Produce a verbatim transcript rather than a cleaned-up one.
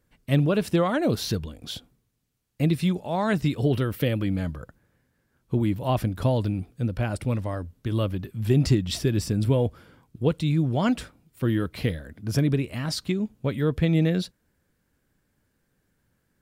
And what if there are no siblings? And if you are the older family member, who we've often called in, in the past one of our beloved vintage citizens, well, what do you want for your care? Does anybody ask you what your opinion is?